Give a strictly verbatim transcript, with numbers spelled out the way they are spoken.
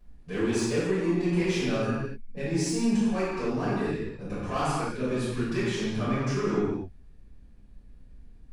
There was every indication of it, and he seemed quite delighted at the prospect of his prediction coming true.